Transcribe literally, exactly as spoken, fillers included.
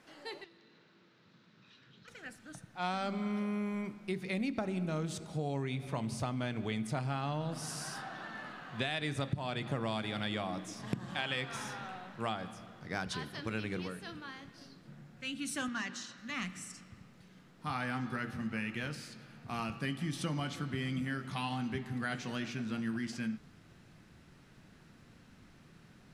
I think that's this. Um, if anybody knows Corey from Summer and Winter House, that is a party karate on a yacht. Alex, right. I got you. Awesome. Put in a good word. Thank you so much. Thank you so much. Next. Hi, I'm Greg from Vegas. Uh, thank you so much for being here. Colin, big congratulations on your recent